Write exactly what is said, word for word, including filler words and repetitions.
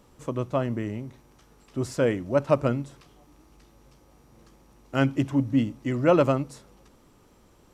for the time being to say what happened, and it would be irrelevant